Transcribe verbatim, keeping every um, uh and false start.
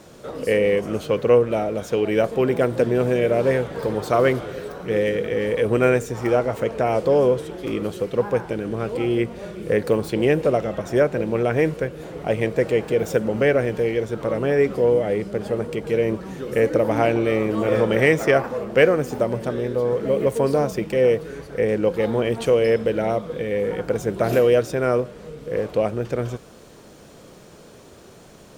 Eh, nosotros, la, la seguridad pública en términos generales, como saben, eh, eh, es una necesidad que afecta a todos y nosotros pues tenemos aquí el conocimiento, la capacidad, tenemos la gente. Hay gente que quiere ser bombero, hay gente que quiere ser paramédico, hay personas que quieren eh, trabajar en, en manejo de emergencia, pero necesitamos también lo, lo, los fondos, así que eh, lo que hemos hecho es, ¿verdad?, eh, presentarle hoy al Senado eh, todas nuestras necesidades.